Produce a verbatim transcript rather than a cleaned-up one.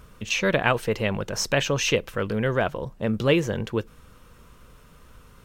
made sure to outfit him with a special ship for Lunar Revel, emblazoned with